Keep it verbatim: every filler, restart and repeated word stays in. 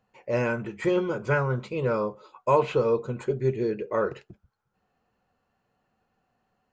And Jim Valentino also contributed art.